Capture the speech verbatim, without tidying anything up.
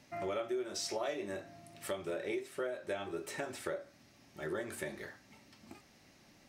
And what I'm doing is sliding it from the eighth fret down to the tenth fret, my ring finger.